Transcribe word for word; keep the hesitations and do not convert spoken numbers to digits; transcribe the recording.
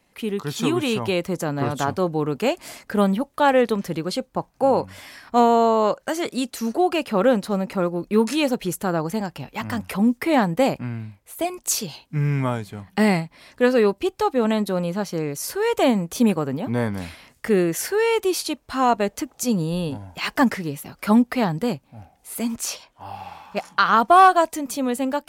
귀를 그렇죠, 기울이게 그렇죠. 되잖아요. 그렇죠. 나도 모르게 그런 효과를 좀 드리고 싶었고 음. 어, 사실 이 두 곡의 결은 저는 결국 여기에서 비슷하다고 생각해요. 약간 음. 경쾌한데 음. 센치해. 음, 맞아. 네. 그래서 요 피터 뷰넨존이 사실 스웨덴 팀이거든요. 네네. 그 스웨디시 팝의 특징이 어. 약간 그게 있어요. 경쾌한데 어. 센치해. 아. 아바 같은 팀을 생각해